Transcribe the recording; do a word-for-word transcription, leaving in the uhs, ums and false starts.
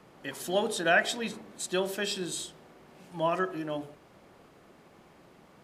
It floats. It actually still fishes moderate, you know,